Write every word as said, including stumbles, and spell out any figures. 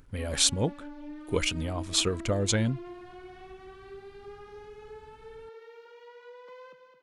"May I smoke?" questioned the officer of Tarzan.